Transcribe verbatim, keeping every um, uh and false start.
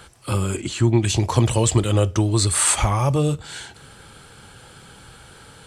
äh, Jugendlichen kommt raus mit einer Dose Farbe.